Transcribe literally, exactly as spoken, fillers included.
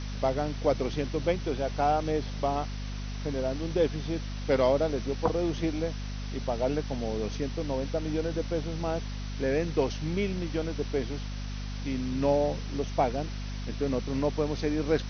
pagan cuatrocientos veinte, o sea, cada mes va generando un déficit, pero ahora les dio por reducirle y pagarle como doscientos noventa millones de pesos más, le den dos mil millones de pesos y no los pagan. Entonces nosotros no podemos ser irresponsables